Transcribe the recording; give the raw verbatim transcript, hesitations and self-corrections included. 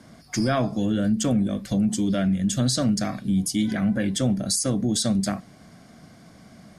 主要国人种有同族的连春圣长以及杨北种的色部圣长。